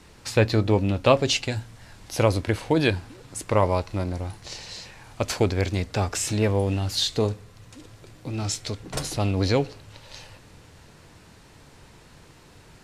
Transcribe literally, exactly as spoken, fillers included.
Кстати, удобно тапочки. Сразу при входе, справа от номера. От входа, вернее. Так, слева у нас что? У нас тут санузел.